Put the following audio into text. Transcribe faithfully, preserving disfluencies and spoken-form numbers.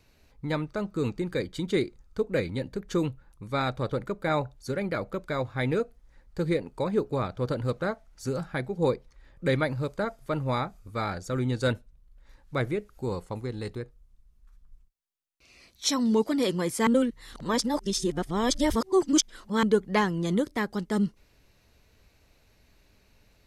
nhằm tăng cường tin cậy chính trị, thúc đẩy nhận thức chung và thỏa thuận cấp cao giữa lãnh đạo cấp cao hai nước, thực hiện có hiệu quả thỏa thuận hợp tác giữa hai quốc hội, đẩy mạnh hợp tác văn hóa và giao lưu nhân dân. Bài viết của phóng viên Lê Tuyết. Trong mối quan hệ ngoại giao, hoàn được Đảng, Nhà nước ta quan tâm.